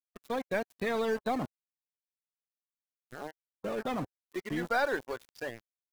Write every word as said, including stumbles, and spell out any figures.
Looks like that's Taylor Dunham. Taylor Dunham. You can do better is what you're saying.